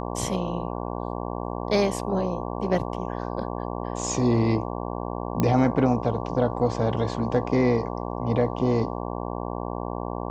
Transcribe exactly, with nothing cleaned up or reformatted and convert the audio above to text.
Sí, es muy divertida. Sí, déjame preguntarte otra cosa. Resulta que, mira que